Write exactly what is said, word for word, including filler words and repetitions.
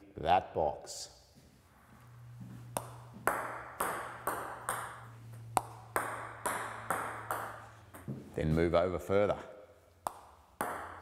that box. Then move over further.